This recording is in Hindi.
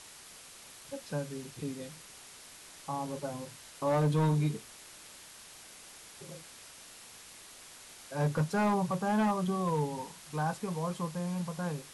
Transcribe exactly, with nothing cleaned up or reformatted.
अच्छा जी ठीक है। हाँ बताओ। और जो गी- अ, कच्चा वो पता है ना, वो जो ग्लास के बॉल्स होते हैं, पता है।